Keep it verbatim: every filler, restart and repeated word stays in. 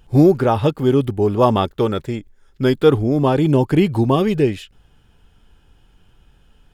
હું ગ્રાહક વિરુદ્ધ બોલવા માંગતો નથી, નહીંતર હું મારી નોકરી ગુમાવી દઈશ.